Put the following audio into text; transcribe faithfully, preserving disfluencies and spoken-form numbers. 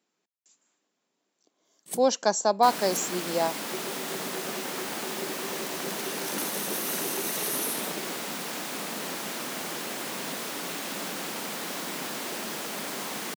кошка собака и свинья